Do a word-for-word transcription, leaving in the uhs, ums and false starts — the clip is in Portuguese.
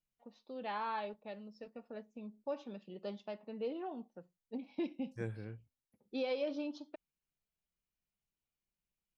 costurar, eu quero não sei o que. Eu falei assim, poxa, minha filha, então a gente vai aprender juntas. Aham. E aí a gente